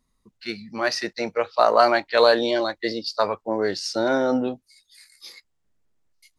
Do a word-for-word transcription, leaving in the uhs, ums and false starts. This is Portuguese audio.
o que mais você tem para falar naquela linha lá que a gente estava conversando?